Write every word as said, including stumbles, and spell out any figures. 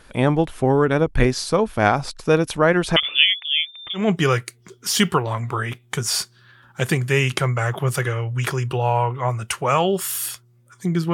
ambled forward at a pace so fast that its riders had... It won't be like super long break, because I think they come back with like a weekly blog on the twelfth, I think is what